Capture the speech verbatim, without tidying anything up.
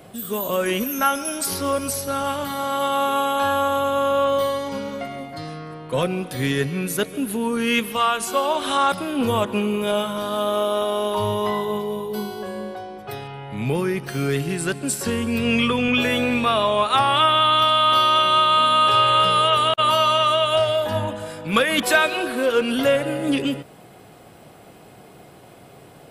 gọi nắng xôn xao. Con thuyền rất vui và gió hát ngọt ngào, môi cười rất xinh lung linh màu áo. Mây trắng gợn lên những